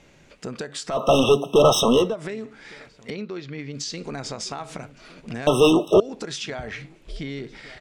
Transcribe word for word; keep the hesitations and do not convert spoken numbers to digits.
Tanto é que o estado está em recuperação. E ainda veio, em dois mil e vinte e cinco, nessa safra, né, veio outra estiagem, que